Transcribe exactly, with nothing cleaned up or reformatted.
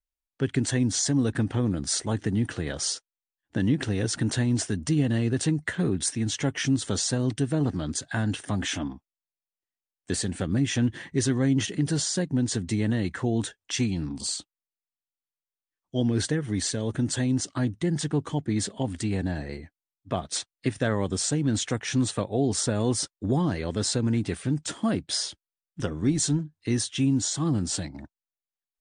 but contains similar components like the nucleus. The nucleus contains the D N A that encodes the instructions for cell development and function. This information is arranged into segments of D N A called genes. Almost every cell contains identical copies of D N A. But if there are the same instructions for all cells, why are there so many different types? The reason is gene silencing.